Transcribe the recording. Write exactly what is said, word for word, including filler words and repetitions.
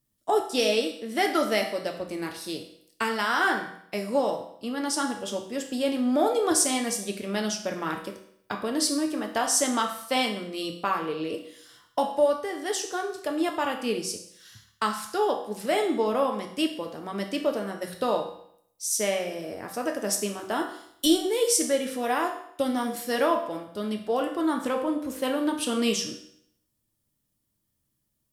Οκ, okay, δεν το δέχονται από την αρχή. Αλλά αν εγώ είμαι ένας άνθρωπος ο οποίος πηγαίνει μόνιμα σε ένα συγκεκριμένο σούπερ μάρκετ, από ένα σημείο και μετά σε μαθαίνουν οι υπάλληλοι, οπότε δεν σου κάνουν και καμία παρατήρηση. Αυτό που δεν μπορώ με τίποτα, μα με τίποτα να δεχτώ σε αυτά τα καταστήματα, είναι η συμπεριφορά των ανθρώπων, των υπόλοιπων ανθρώπων που θέλουν να ψωνίσουν.